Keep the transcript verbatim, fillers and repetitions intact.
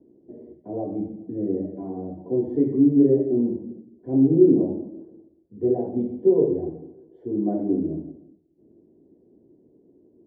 alla, eh, a conseguire un cammino della vittoria sul maligno.